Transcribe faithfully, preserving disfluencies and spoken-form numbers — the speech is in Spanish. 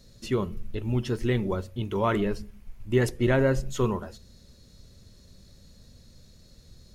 en muchas lenguas indo-arias de aspiradas sonoras.